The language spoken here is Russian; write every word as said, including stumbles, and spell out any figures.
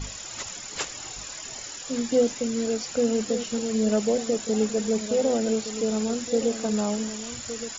Сбер, ты мне расскажи, почему не работает или заблокирован русский роман телеканал?